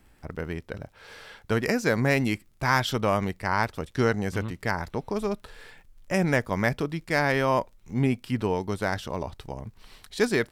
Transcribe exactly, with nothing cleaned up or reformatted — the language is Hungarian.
árbevétele. De hogy ezzel mennyi társadalmi kárt, vagy környezeti uh-huh. kárt okozott, ennek a metodikája még kidolgozás alatt van. És ezért